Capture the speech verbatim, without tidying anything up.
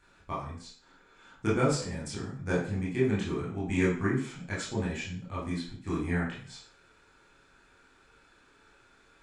bodies, the best answer that can be given to it will be a brief explanation of these peculiarities.